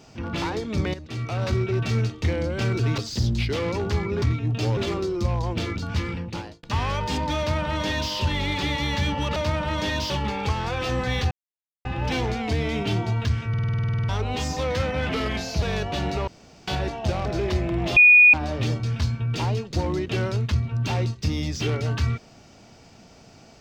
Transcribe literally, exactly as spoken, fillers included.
I met a little girlie slowly walking along. I obscurely see what her admiring to me. Uncertain said no, my darling. I, I worried her, I teased her.